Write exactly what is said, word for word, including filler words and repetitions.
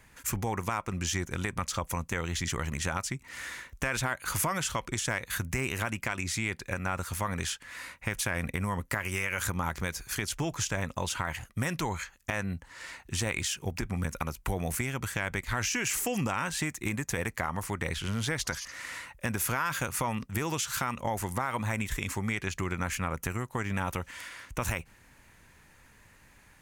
verboden wapenbezit en lidmaatschap van een terroristische organisatie. Tijdens haar gevangenschap is zij gederadicaliseerd en na de gevangenis heeft zij een enorme carrière gemaakt met Frits Bolkestein als haar mentor. En zij is op dit moment aan het promoveren, begrijp ik. Haar zus Fonda zit in de Tweede Kamer voor D zesenzestig. En de vragen van Wilders gaan over waarom hij niet geïnformeerd is door de Nationale Terreurcoördinator, dat hij